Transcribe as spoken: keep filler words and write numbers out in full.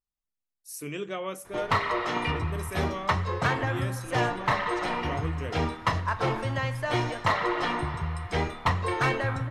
Sunil Gavaskar, Indra Sehwag, Yash Rahul Dravid.